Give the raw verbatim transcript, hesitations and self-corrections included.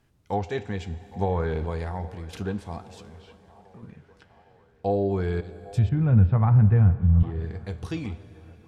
Aarhus Statsgymnasium, hvor, øh, hvor jeg jo blev student fra i sommer. Okay. Og øh, til Sydlandet, så var han der i øh, april